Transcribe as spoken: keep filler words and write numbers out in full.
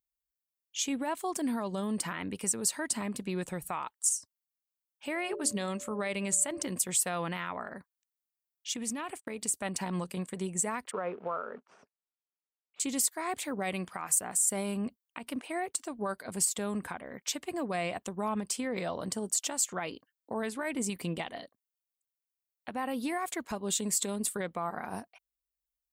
She reveled in her alone time because it was her time to be with her thoughts. Harriet was known for writing a sentence or so an hour. She was not afraid to spend time looking for the exact right words. She described her writing process, saying, "I compare it to the work of a stone cutter, chipping away at the raw material until it's just right, or as right as you can get it." About a year after publishing Stones for Ibarra,